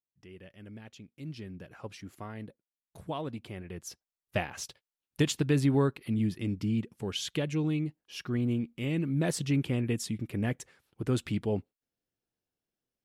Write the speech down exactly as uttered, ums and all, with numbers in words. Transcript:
data, and a matching engine that helps you find quality candidates fast. Ditch the busy work and use Indeed for scheduling, screening, and messaging candidates so you can connect with those people